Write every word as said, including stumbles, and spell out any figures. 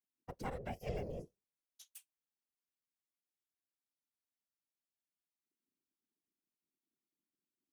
tattare da ilimi.